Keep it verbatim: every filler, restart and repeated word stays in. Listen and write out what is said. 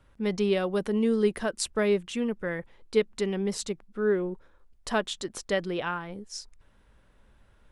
Medea, with a newly cut spray of juniper dipped in a mystic brew, touched its deadly eyes.